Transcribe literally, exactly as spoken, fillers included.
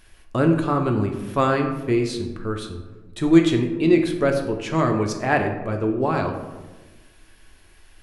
uncommonly fine face and person, to which an inexpressible charm was added by the wild